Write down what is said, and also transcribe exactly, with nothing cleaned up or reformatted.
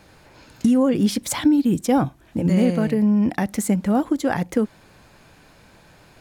이월 이십삼일이죠. 네, 네. 멜버른 아트센터와 호주 아트